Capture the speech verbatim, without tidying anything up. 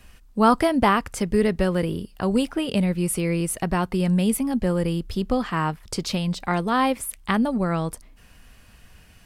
Welcome back to Buddhability, a weekly interview series about the amazing ability people have to change our lives and the world.